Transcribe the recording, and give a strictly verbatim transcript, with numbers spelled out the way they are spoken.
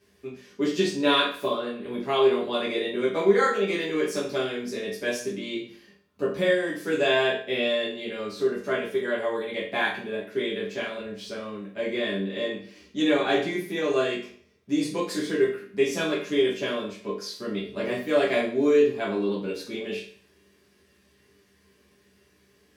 which is just not fun, and we probably don't want to get into it, but we are going to get into it sometimes, and it's best to be prepared for that and, you know, sort of trying to figure out how we're going to get back into that creative challenge zone again. And, you know, I do feel like these books are sort of, they sound like creative challenge books for me. Like, I feel like I would have a little bit of squeamish